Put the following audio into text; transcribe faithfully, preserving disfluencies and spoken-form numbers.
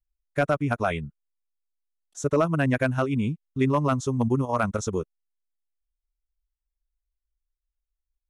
kata pihak lain. Setelah menanyakan hal ini, Linlong langsung membunuh orang tersebut.